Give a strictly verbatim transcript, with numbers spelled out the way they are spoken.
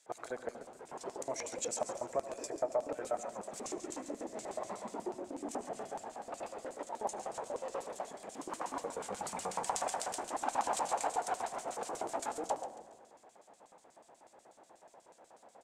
Cred că nu știu ce s-a întâmplat, este ca bateria.